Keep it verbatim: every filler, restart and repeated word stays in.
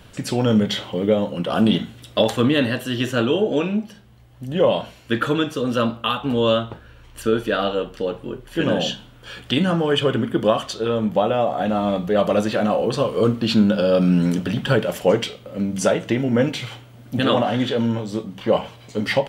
Die Zone mit Holger und Andi. Auch von mir ein herzliches Hallo und ja, willkommen zu unserem Ardmore zwölf Jahre Portwood Finish. Genau. Den haben wir euch heute mitgebracht, weil er, einer, ja, weil er sich einer außerordentlichen ähm, Beliebtheit erfreut. Seit dem Moment, genau, wo man eigentlich im, ja, im Shop